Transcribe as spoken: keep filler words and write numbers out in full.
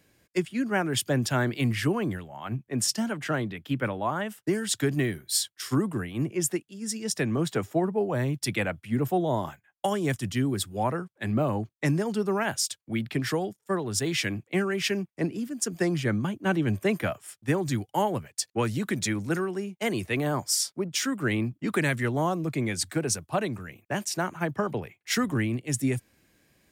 If you'd rather spend time enjoying your lawn instead of trying to keep it alive, there's good news. TruGreen is the easiest and most affordable way to get a beautiful lawn. All you have to do is water and mow, and they'll do the rest. Weed control, fertilization, aeration, and even some things you might not even think of. They'll do all of it, while you can do literally anything else. With TruGreen, you can have your lawn looking as good as a putting green. That's not hyperbole. TruGreen is the